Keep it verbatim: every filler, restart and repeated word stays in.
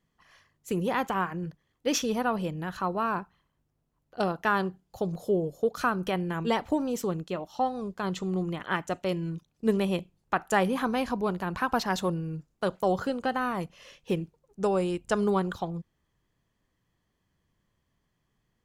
สิ่งที่อาจารย์ได้ชี้ให้เราเห็นนะคะว่าเอ่อการข่มขู่คุกคามแกนนำและผู้มีส่วนเกี่ยวข้องการชุมนุมเนี่ยอาจจะเป็นหนึ่งในเหตุปัจจัยที่ทำให้ขบวนการภาคประชาชนเติบโตขึ้นก็ได้เห็นโดยจำนวนของ